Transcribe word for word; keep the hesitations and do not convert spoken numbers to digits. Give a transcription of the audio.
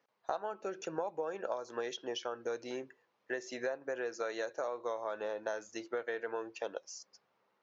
همانطور که ما با این آزمایش نشان دادیم، رسیدن به رضایت آگاهانه نزدیک به غیرممکن است.